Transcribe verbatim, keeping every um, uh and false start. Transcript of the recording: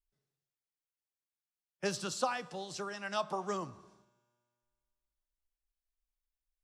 His disciples are in an upper room.